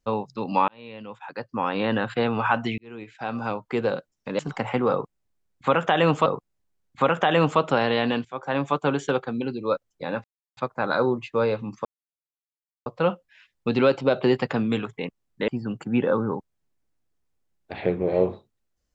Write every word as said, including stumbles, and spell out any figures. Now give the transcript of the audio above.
وفي ذوق معين وفي حاجات معينة، فاهم، محدش غيره يفهمها وكده. يعني أصلا كان حلو أوي. اتفرجت عليه من فترة اتفرجت عليه من فترة يعني يعني أنا اتفرجت عليه من فترة ولسه بكمله دلوقتي. يعني أنا اتفرجت على أول شوية من فترة، ودلوقتي بقى ابتديت أكمله تاني. لقيت سيزون كبير أوي هو. حلو أوي.